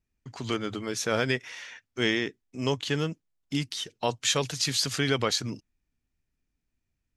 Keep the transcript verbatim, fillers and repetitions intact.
kullanıyordum mesela. Hani e, Nokia'nın ilk altmış altı çift sıfır ile başladım.